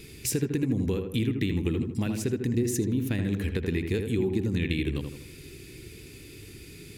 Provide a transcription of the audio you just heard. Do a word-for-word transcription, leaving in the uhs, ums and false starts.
മത്സരത്തിന് മുമ്പ് ഇരു ടീമുകളും മത്സരത്തിൻ്റെ സെമി ഫൈനൽ ഘട്ടത്തിലേക്ക് യോഗ്യത നേടിയിരുന്നു.